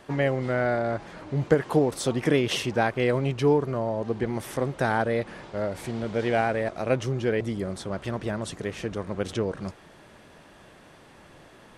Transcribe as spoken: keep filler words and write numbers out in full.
Come un, un percorso di crescita che ogni giorno dobbiamo affrontare eh, fino ad arrivare a raggiungere Dio, insomma piano piano si cresce giorno per giorno.